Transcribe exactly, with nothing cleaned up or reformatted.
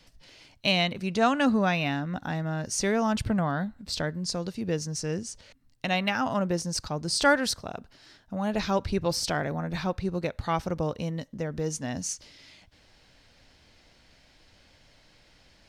And if you don't know who I am, I'm a serial entrepreneur. I've started and sold a few businesses, and I now own a business called The Starters Club. I wanted to help people start. I wanted to help people get profitable in their business.